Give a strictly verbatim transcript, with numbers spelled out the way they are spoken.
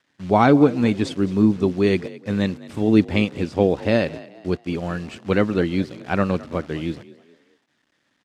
why wouldn't they just remove the wig and then fully paint his whole head with the orange, whatever they're using? I don't know what the fuck they're using.